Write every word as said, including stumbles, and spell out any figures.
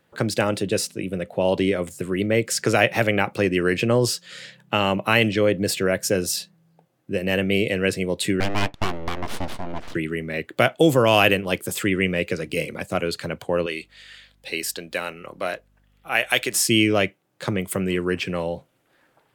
It comes down to just even the quality of the remakes, because I, having not played the originals, um, I enjoyed Mister X as an enemy in Resident Evil two remake, three remake. But overall, I didn't like the three remake as a game. I thought it was kind of poorly paced and done. But I, I could see, like, coming from the original